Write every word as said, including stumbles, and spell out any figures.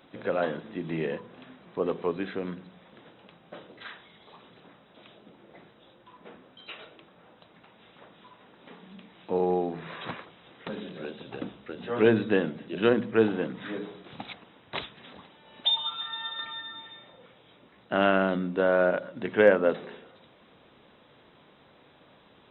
client C D A for the position of president, president, president yes. joint president. Yes. And uh, declare that